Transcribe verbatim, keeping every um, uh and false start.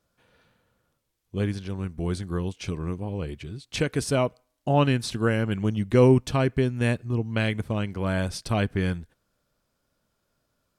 Ladies and gentlemen, boys and girls, children of all ages, check us out on Instagram, and when you go type in that little magnifying glass, type in